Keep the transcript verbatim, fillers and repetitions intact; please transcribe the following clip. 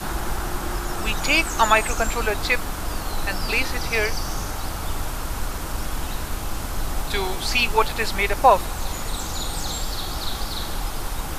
We take a microcontroller chip and place it here to see what it is made up of.